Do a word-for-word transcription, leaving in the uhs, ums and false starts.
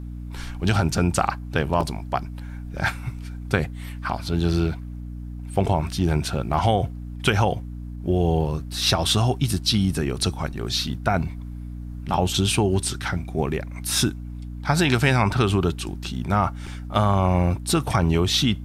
我就很挣扎，对，不知道怎么办，对，对，好，这就是疯狂计程车。然后最后，我小时候一直记忆着有这款游戏，但老实说，我只看过两次。它是一个非常特殊的主题。那呃，这款游戏